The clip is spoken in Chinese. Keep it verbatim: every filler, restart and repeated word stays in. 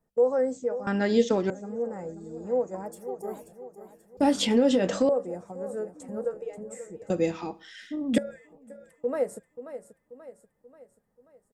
我很喜欢的一首就是木乃伊，因为我觉得他前奏，他前奏写的特别好，就是前奏的编曲特别好。就我每次，我每次，我每次，我每次，我每次。